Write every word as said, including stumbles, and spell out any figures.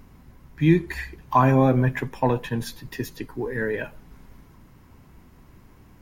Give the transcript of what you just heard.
Buque, Iowa Metropolitan Statistical Area.